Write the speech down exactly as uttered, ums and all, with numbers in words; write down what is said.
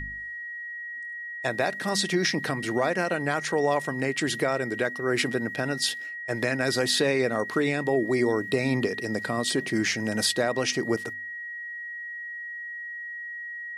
And that Constitution comes right out of natural law from nature's God in the Declaration of Independence. And then, as I say in our preamble, we ordained it in the Constitution and established it with the